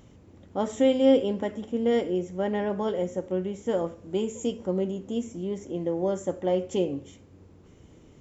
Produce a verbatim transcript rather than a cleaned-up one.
Australia in particular is vulnerable as a producer of basic commodities used in the world supply chain